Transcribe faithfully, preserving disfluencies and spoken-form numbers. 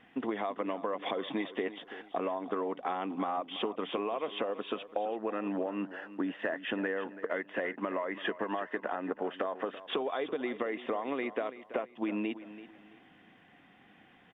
We have a number of housing estates along the road and M A B, so there's a lot of services all within one wee section there outside Malloy Supermarket and the post office. So I believe very strongly that, that we need